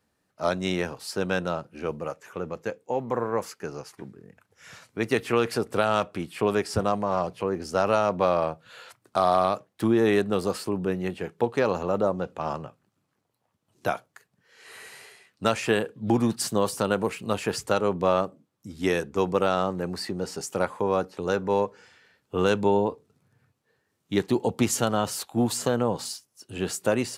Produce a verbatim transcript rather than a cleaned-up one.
ani jeho semena žobrat chleba. To je obrovské zaslúbenie. Viete, člověk se trápí, člověk se namáhá, člověk zarábá a tu je jedno zaslúbenie, že pokiaľ hledáme Pána, tak naše budúcnosť nebo naše staroba je dobrá, nemusíme se strachovat, lebo, lebo je tu opísaná skúsenosť, že starý